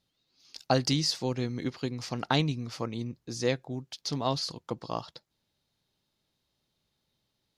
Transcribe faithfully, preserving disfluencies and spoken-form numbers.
All dies wurde im Übrigen von einigen von Ihnen sehr gut zum Ausdruck gebracht.